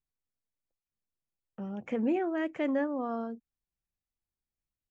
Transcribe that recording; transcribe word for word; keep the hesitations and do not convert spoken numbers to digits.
哦，可没有啊，可能我